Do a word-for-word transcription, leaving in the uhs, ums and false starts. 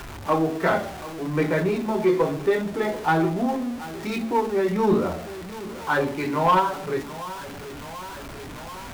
a buscar un mecanismo que contemple algún tipo de ayuda al que no ha recibido